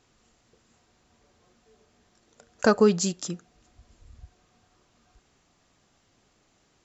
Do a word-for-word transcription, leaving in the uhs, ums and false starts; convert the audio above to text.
какой дикий